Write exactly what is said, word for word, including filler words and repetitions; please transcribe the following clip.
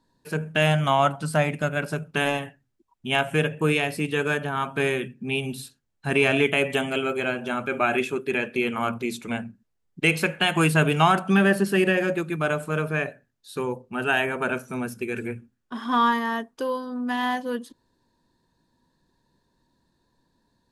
सकते हैं, north side का कर सकते हैं, या फिर कोई ऐसी जगह जहाँ पे मीन्स हरियाली टाइप जंगल वगैरह जहाँ पे बारिश होती रहती है नॉर्थ ईस्ट में। देख सकते हैं कोई सा भी, नॉर्थ में वैसे सही रहेगा क्योंकि बर्फ बर्फ है। सो मजा आएगा बर्फ में मस्ती करके। हाँ यार, तो मैं सोच